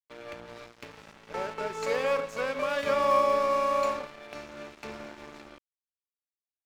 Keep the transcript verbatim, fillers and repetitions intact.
Это сердце мое.